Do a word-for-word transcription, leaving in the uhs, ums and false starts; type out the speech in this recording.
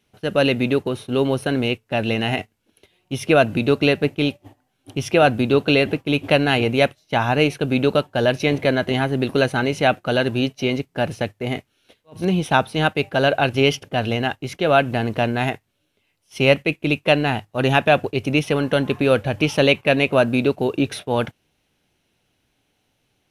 सबसे पहले वीडियो को स्लो मोशन में कर लेना है। इसके बाद वीडियो क्लियर पे क्लिक इसके बाद वीडियो क्लियर पे क्लिक करना है। यदि आप चाह रहे हैं इसका वीडियो का कलर चेंज करना तो यहाँ से बिल्कुल आसानी से आप कलर भी चेंज कर सकते हैं। अपने हिसाब से यहाँ पे कलर एडजस्ट कर लेना। इसके बाद डन करना है, शेयर पे क्लिक करना है और यहाँ पे आपको H D seven twenty P और थर्टी सेलेक्ट करने के बाद वीडियो को एक्सपोर्ट